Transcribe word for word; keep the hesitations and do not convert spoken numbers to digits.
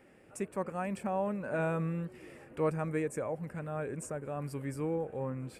TikTok reinschauen. Ähm, dort haben wir jetzt ja auch einen Kanal, Instagram sowieso und